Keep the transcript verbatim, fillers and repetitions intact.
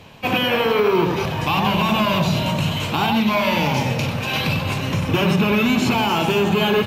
Vamos, vamos, ánimo. Desde Belisa, desde Ale